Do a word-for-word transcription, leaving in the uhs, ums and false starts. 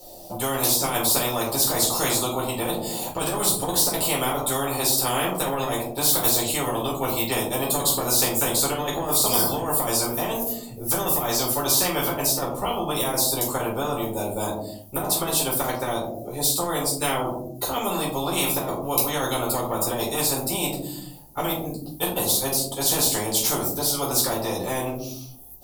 during his time saying, like, this guy's crazy, look what he did. But there was books that came out during his time that were like, this guy's a hero, look what he did. And it talks about the same thing. So they're like, well, if someone glorifies him and vilifies him for the same events, that probably adds to the credibility of that event. Not to mention the fact that historians now commonly believe that what we are going to talk about today is indeed, I mean, it is, it's, it's history, it's truth. This is what this guy did. And